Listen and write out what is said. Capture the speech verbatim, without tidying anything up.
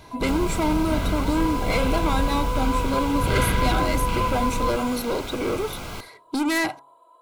Benim şu anda oturduğum evde hala komşularımız eski, yani eski komşularımızla oturuyoruz. Yine